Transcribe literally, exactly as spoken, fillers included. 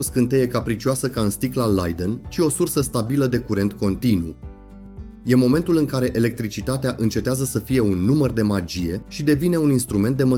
o scânteie capricioasă ca în sticla Leiden, ci o sursă stabilă de curent continuu. E momentul în care electricitatea încetează să fie un număr de magie și devine un instrument de